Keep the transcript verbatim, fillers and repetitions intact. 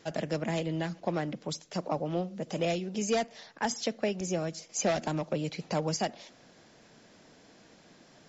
አጠር ገብረ ኃይልና ኮማንድ ፖስት ተቋቁሞ በተለያዩ ጊዜያት አስቸኳይ ጊዜያዎች ሲያወጣ መቆየቱ ይታወሳል።